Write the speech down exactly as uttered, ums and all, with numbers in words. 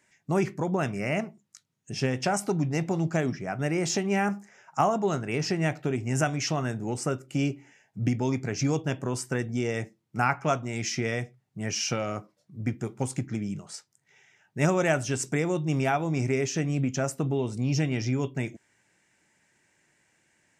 No ich problém je, že často buď neponúkajú žiadne riešenia, alebo len riešenia, ktorých nezamýšľané dôsledky by boli pre životné prostredie nákladnejšie, než by poskytli výnos. Nehovoriac, že sprievodným javom ich riešení by často bolo zníženie životnej